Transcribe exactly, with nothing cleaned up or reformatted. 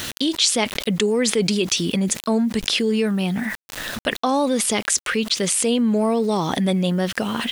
Each sect adores the deity in its own peculiar manner, but all the sects preach the same moral law in the name of God.